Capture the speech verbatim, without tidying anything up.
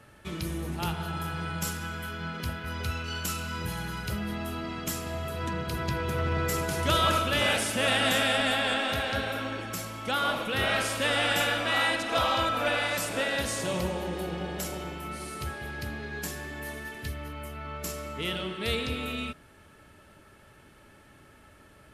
God bless them, God bless them, and God rest their souls. It'll make